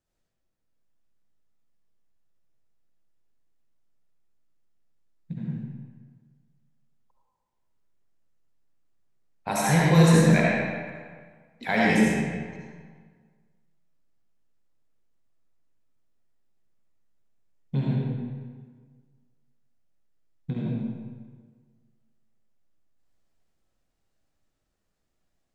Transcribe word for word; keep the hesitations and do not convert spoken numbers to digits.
うん。あ、最高ですね、それ。いや、いいですね。うん。うん。